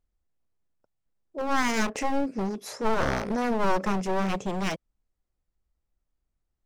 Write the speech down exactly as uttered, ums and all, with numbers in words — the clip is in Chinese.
哇，真不错，那我感觉我还挺感